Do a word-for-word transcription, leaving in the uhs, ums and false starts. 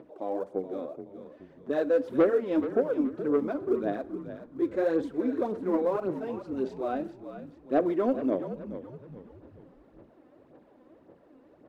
powerful God. That, that's very important to remember that, because we go through a lot of things in this life that we don't know.